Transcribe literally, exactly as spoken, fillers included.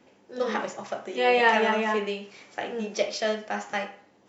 no help is offered to you that kind of feeling it's like dejection plus like